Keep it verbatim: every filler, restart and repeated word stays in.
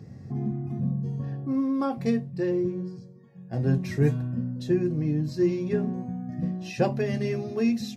Market days and a trip to the museum, shopping in weeks.